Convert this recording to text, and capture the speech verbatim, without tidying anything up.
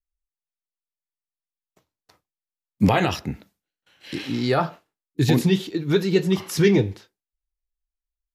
Weihnachten. Ja, ist jetzt nicht, wird sich jetzt nicht zwingend